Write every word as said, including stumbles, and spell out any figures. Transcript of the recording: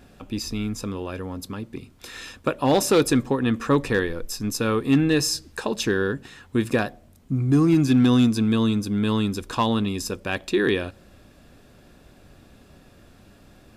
be seen, some of the lighter ones might be. But also it's important in prokaryotes. And so in this culture, we've got millions and millions and millions and millions of colonies of bacteria.